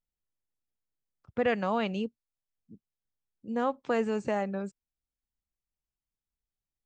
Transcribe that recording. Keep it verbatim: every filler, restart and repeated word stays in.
Pero no, vení, no, pues, o sea, no.